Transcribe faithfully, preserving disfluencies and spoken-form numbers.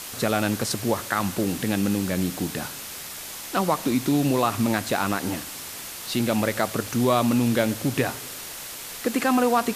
Jalanan ke sebuah kampung dengan menunggangi kuda. Nah, waktu itu Mullah mengajak anaknya, sehingga mereka berdua menunggang kuda. Ketika melewati